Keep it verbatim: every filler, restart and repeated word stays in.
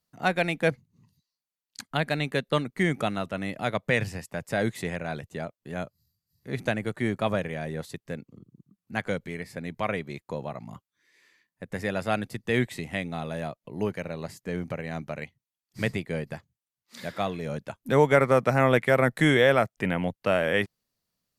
aika niinkö, aika niinkö ton kyyn kannalta niin aika perseestä, että sä yksin heräilet ja, ja yhtään niinkö kyy-kaveria ei ole sitten näköpiirissä niin pari viikkoa varmaan. Että siellä saa nyt sitten yksin hengailla ja luikerella sitten ympäri ämpäri metiköitä ja kallioita. Joku kertoo, että hän oli kerran kyy-elättinen, mutta ei